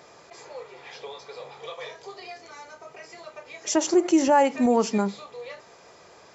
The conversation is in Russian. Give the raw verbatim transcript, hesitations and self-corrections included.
шашлыки жарить можно.